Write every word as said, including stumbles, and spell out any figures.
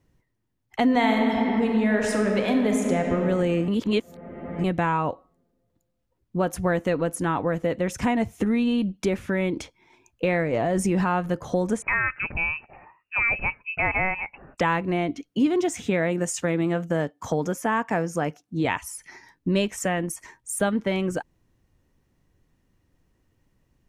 And then when you're sort of in this dip, we're really thinking about what's worth it, what's not worth it. There's kind of three different areas. You have the coldest, stagnant. Even just hearing this framing of the cul-de-sac, I was like, yes, makes sense. Some things